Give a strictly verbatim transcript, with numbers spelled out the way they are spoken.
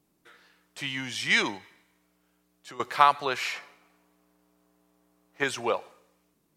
to use you to accomplish his will.